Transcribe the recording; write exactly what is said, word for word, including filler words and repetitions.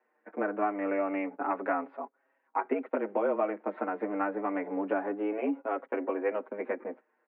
takmer dva milióny Afgáncov. A tí, ktorí bojovali, to sa nazývame, nazývame ich mudžahedíny, ktorí boli z jednotlivých etník,